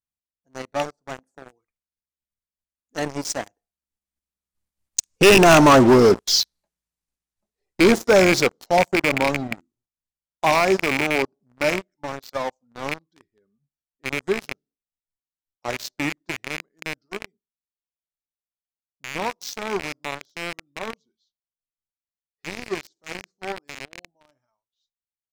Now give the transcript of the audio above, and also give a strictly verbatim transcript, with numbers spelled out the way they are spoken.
And they both went forward. Then he said, Hear now my words. If there is a prophet among you, I, the Lord, make myself known to him in a vision. I speak to him in a dream. Not so with my servant Moses. He is faithful in all my house.